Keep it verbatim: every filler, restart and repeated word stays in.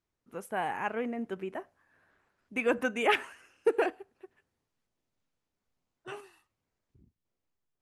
O sea, arruinen tu vida. Digo, tu día.